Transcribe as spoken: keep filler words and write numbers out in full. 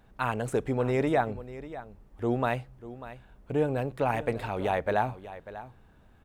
อ่านหนังสือพิมพ์วันนี้หรือยังรู้ไหมรู้ไหมเรื่องนั้นกลายเป็นข่าวใหญ่ไปแล้ว